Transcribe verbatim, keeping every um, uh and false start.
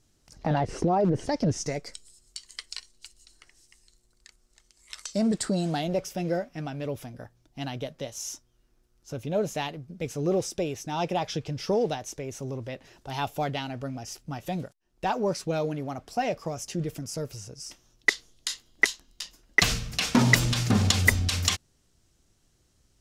and I slide the second stick in between my index finger and my middle finger, and I get this. So if you notice that, it makes a little space. Now I could actually control that space a little bit by how far down I bring my, my finger. That works well when you want to play across two different surfaces.